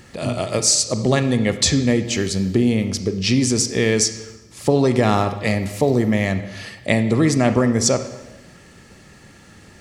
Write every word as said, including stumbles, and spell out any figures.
a, a blending of two natures and beings, but Jesus is fully God and fully man. And the reason I bring this up,